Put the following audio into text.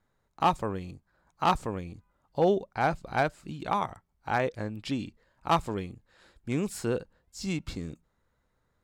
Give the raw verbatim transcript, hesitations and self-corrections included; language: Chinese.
offering offering O F F E R I N G offering 名词，祭品。